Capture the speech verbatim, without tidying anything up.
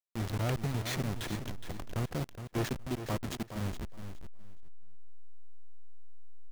is driving activity, data basically participates